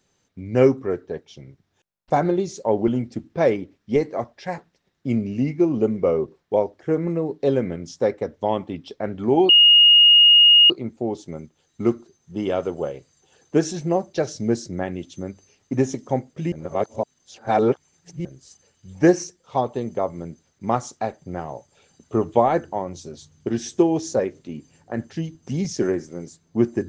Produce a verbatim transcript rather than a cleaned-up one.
no protection. Families are willing to pay, yet are trapped in legal limbo while criminal elements take advantage and law enforcement look the other way. This is not just mismanagement, it is a complete This Gauteng government must act now, provide answers, restore safety, and treat these residents with the